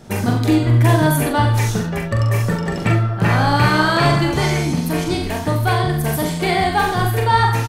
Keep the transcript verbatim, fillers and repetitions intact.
Martyna raz, dwa, trzy. A gdy mi coś nie gra, to walca zaśpiewam raz, dwa.